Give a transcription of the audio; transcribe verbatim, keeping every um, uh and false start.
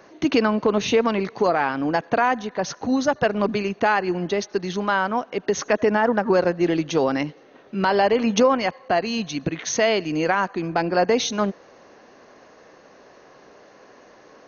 che non conoscevano il Corano, una tragica scusa per nobilitare un gesto disumano e per scatenare una guerra di religione. Ma la religione a Parigi, Bruxelles, in Iraq, in Bangladesh non